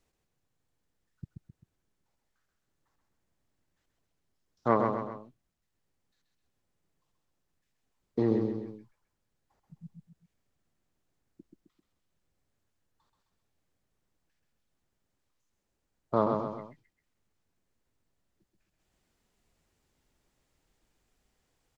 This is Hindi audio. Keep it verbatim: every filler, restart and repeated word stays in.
हाँ। हम्म। हाँ।